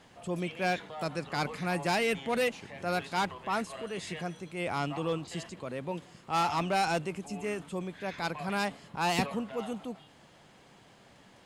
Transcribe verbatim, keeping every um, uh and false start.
শ্রমিকরা তাদের কারখানায় যায়, এরপরে তারা কাঠ পাঞ্চ করে সেখান থেকে আন্দোলন সৃষ্টি করে। এবং আমরা দেখেছি যে শ্রমিকরা কারখানায় এখন পর্যন্ত